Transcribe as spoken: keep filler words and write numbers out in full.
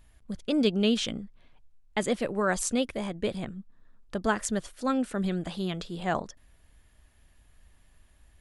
With indignation, as if it were a snake that had bit him, the blacksmith flung from him the hand he held.